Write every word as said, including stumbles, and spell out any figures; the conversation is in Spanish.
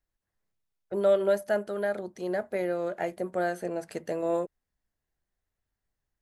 No, no es tanto una rutina, pero hay temporadas en las que tengo